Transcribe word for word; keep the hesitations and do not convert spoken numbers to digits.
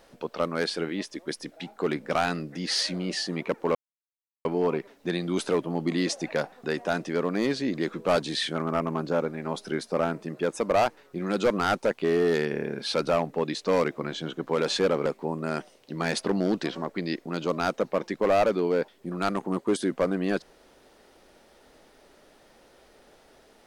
potranno essere visti questi piccoli, grandissimissimi capolavori dell'industria automobilistica dai tanti veronesi. Gli equipaggi si fermeranno a mangiare nei nostri ristoranti in Piazza Bra in una giornata che sa già un po' di storico, nel senso che poi la sera verrà con il maestro Muti, insomma, quindi una giornata particolare dove in un anno come questo di pandemia